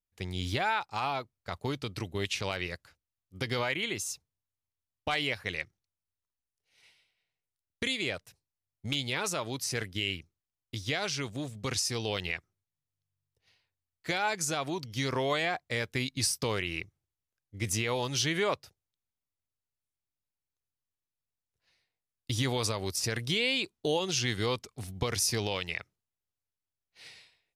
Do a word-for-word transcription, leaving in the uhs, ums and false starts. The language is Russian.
Это не я, а какой-то другой человек. Договорились? Поехали! Привет! Меня зовут Сергей. Я живу в Барселоне. Как зовут героя этой истории? Где он живет? Его зовут Сергей, он живет в Барселоне.